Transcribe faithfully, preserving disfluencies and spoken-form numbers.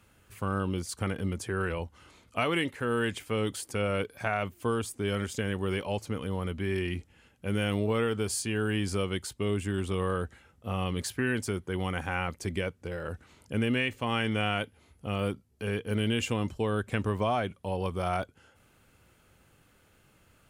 firm is kind of immaterial. I would encourage folks to have first the understanding of where they ultimately want to be, and then what are the series of exposures or um, experiences that they want to have to get there. And they may find that uh, a, an initial employer can provide all of that.